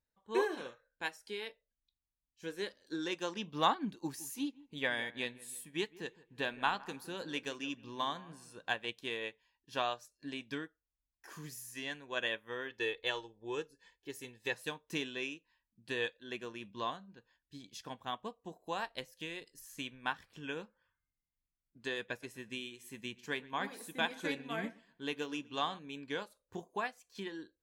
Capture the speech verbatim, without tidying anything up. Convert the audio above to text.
pas, parce que, je veux dire, Legally Blonde aussi, il y a, un, il y a une suite de marde comme ça, Legally Blondes, avec, euh, genre, les deux cousines, whatever, de Elle Woods, que c'est une version télé de Legally Blonde, puis je comprends pas pourquoi est-ce que ces marques-là, de parce que c'est des c'est des trademarks oui, super connus, Legally Blonde, Mean Girls, pourquoi est-ce qu'ils